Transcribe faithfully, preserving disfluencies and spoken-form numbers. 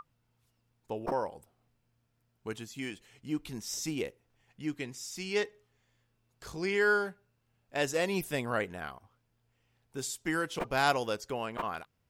the world, which is huge. You can see it. You can see it clear as anything right now. The spiritual battle that's going on.